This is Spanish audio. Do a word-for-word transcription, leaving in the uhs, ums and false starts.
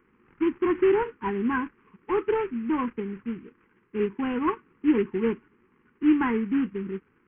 Se extrajeron, además, otros dos sencillos, El juego y El juguete, y Malditos